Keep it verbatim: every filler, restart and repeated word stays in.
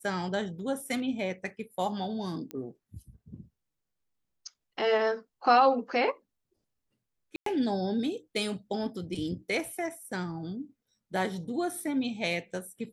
são das duas semi-retas que formam um ângulo? É, qual o quê? Que nome tem o ponto de interseção das duas semi-retas que